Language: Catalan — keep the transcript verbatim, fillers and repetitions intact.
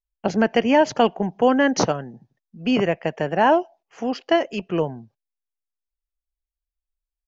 Els materials que el componen són: vidre catedral, fusta i plom.